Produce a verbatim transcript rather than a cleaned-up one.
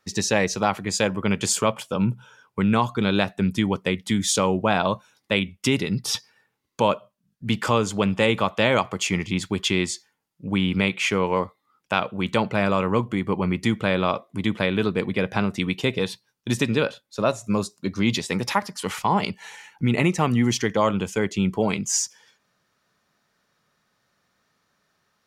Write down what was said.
is to say South Africa said we're going to disrupt them. We're not going to let them do what they do so well. They didn't, but because when they got their opportunities, which is we make sure that we don't play a lot of rugby, but when we do play a lot, we do play a little bit, we get a penalty, we kick it. They just didn't do it. So that's the most egregious thing. The tactics were fine. I mean, anytime you restrict Ireland to thirteen points,